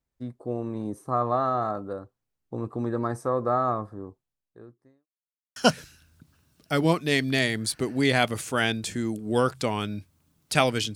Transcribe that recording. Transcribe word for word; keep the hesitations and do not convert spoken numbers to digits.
e come salada, come comida mais saudável. Eu tenho... I won't name names, but we have a friend who worked on television